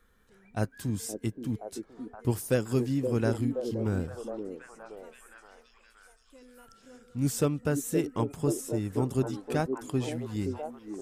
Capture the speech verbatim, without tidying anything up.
à tous et toutes, pour faire revivre la rue qui meurt. Nous sommes passés en procès vendredi quatre juillet.